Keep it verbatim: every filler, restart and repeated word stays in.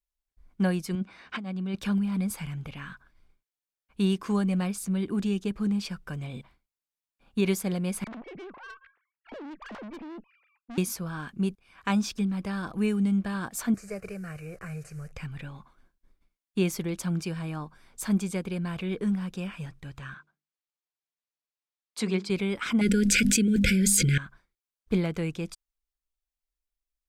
너희 중 하나님을 경외하는 사람들아, 이 구원의 말씀을 우리에게 보내셨거늘 예루살렘의 사람들이 예수와 및 안식일마다 외우는 바 선지자들의 말을 알지 못하므로 예수를 정죄하여 선지자들의 말을 응하게 하였도다. 죽일 죄를 하나도 찾지 못하였으나 빌라도에게